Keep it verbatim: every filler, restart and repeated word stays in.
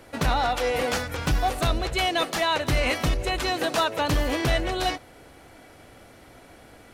जावे ओ समझे ना प्यार दे दूजे जज्बातां नूं मैनूं